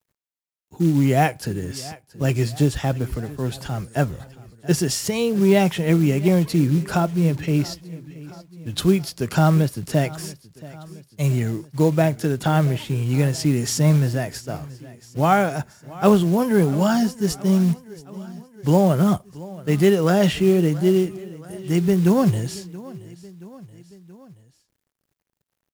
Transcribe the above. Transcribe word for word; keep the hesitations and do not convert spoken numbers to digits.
who react to this like it's just happened for the first time ever. It's the same reaction every year. I guarantee you, you copy and paste the tweets, the comments, the texts, and you go back to the time machine, you're going to see the same exact stuff. Why? I was wondering, why is this thing blowing up? They did it last year. They did it. They've been doing this.